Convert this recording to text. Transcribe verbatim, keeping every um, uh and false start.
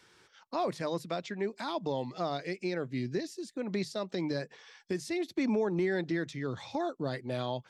Oh, tell us about your new album uh, interview. This is going to be something that, that seems to be more near and dear to your heart right now.